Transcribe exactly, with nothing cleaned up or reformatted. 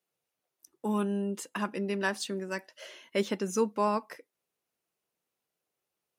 und habe in dem Livestream gesagt, hey, ich hätte so Bock,